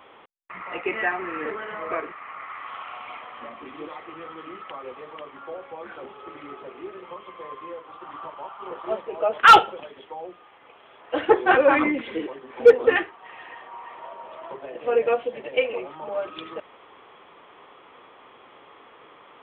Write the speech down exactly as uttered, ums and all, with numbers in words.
I get down in there. Sorry. Wat ik was op het Engels.